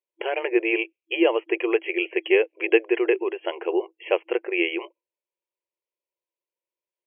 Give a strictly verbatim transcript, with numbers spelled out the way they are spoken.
സാധാരണഗതിയിൽ ഈ അവസ്ഥയ്ക്കുള്ള ചികിത്സയ്ക്ക് വിദഗ്ധരുടെ ഒരു സംഘവും ശസ്ത്രക്രിയയും